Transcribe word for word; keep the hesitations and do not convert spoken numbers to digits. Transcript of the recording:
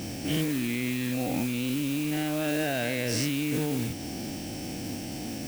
للمؤمنين ولا يزيد